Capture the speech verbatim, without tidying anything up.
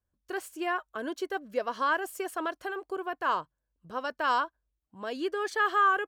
पुत्रस्य अनुचितव्यवहारस्य समर्थनं कुर्वता भवता मयि दोषाः आरोपिताः।